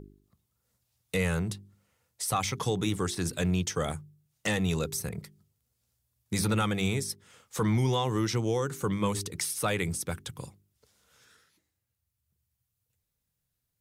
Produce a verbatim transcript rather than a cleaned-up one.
and Sasha Colby versus Anitra, any lip sync. These are the nominees for Moulin Rouge Award for Most Exciting Spectacle.